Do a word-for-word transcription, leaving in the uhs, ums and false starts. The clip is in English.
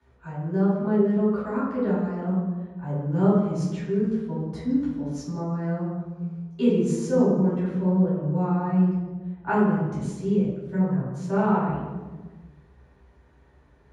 I love my little crocodile, I love his truthful, toothful smile, It is so wonderful and wide, I like to see it from outside.